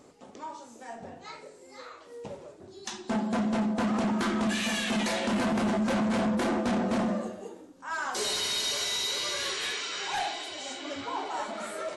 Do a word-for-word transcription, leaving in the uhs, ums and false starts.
Może z werbem.